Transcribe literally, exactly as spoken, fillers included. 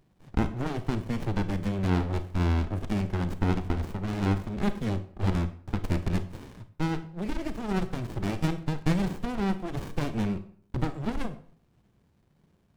really for people that they do know with the with the insurance verticals. So really awesome if you want to partake in it. But we're going to get to a lot of things today, and I'm going to start off with a statement about one of